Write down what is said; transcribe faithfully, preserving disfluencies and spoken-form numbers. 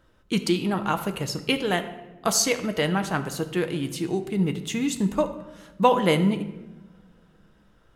ideen om Afrika som et land, og ser med Danmarks ambassadør i Etiopien, Mette Thygesen, på, hvor landene